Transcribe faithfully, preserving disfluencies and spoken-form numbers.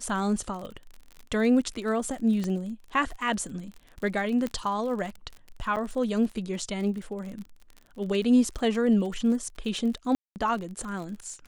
Silence followed, during which the Earl sat musingly, half absently, regarding the tall, erect, powerful young figure standing before him, awaiting his pleasure in motionless, patient, almost dogged silence.